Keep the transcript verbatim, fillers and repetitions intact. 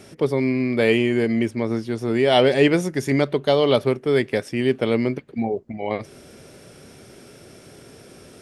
Pues son de ahí, de mismas hechos ese día. A ve- hay veces que sí me ha tocado la suerte de que así literalmente como, como